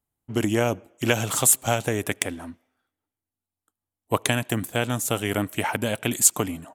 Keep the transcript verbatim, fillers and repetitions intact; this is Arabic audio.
برياب إله الخصب هذا يتكلم، وكان تمثالا صغيرا في حدائق الإسكولينو.